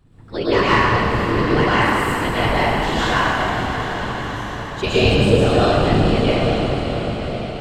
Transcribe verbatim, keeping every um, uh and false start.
James